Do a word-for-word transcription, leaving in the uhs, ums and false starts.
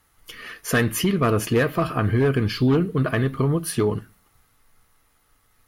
Sein Ziel war das Lehrfach an höheren Schulen und eine Promotion.